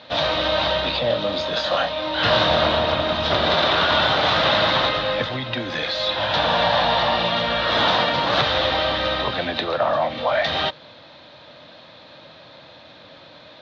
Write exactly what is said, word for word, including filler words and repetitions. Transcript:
We can't lose this fight. If we do this, we're gonna do it our own way.